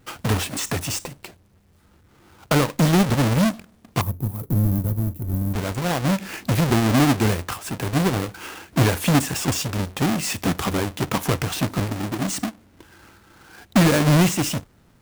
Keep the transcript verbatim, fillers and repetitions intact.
dans une statistique. Alors, il est dans lui, par rapport au monde d'avant qui est le monde de l'avoir, lui, il vit dans le monde de l'être, c'est-à-dire euh, il affine sa sensibilité, c'est un travail qui est parfois perçu comme un égoïsme, il a une nécessité